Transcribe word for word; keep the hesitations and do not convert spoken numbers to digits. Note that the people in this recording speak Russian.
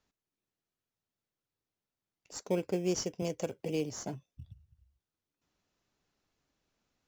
сколько весит метр рельса